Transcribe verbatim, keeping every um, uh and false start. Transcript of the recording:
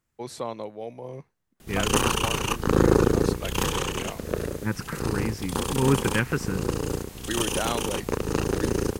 Osanawoma. Yeah. That's crazy. What was the deficit? We were down like three,